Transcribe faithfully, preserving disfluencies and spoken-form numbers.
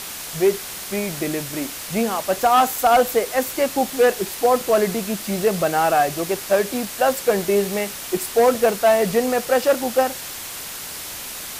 With speed delivery. जी हाँ, पचास साल से एसके कुकवेयर एक्सपोर्ट क्वालिटी की चीज़ें बना रहा है, जो कि तीस प्लस कंट्रीज में एक्सपोर्ट करता है, जिनमें प्रेशर कुकर,